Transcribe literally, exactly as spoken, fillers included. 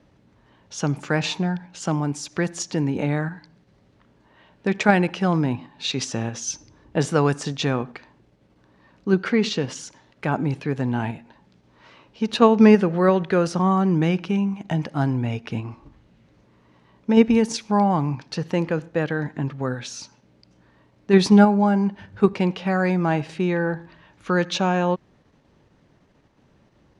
Some freshener someone spritzed in the air. They're trying to kill me, she says, as though it's a joke. Lucretius got me through the night. He told me the world goes on making and unmaking. Maybe it's wrong to think of better and worse. There's no one who can carry my fear for a child